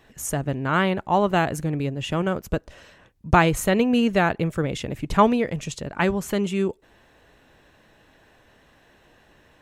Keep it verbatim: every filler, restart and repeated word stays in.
seven nine. All of that is going to be in the show notes. But by sending me that information, if you tell me you're interested, I will send you